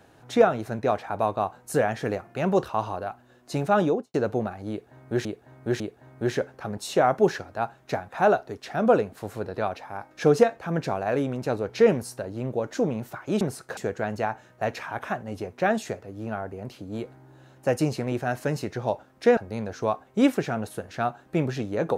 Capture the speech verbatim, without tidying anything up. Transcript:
这样一份调查报告自然是两边不讨好的，警方尤其的不满意，于是于是于是他们锲而不舍地展开了对 Chamberlain 夫妇的调查。首先，他们找来了一名叫做 James 的英国著名法医科学专家来查看那件沾血的婴儿连体衣。在进行了一番分析之后，James 肯定地说，衣服上的损伤并不是野狗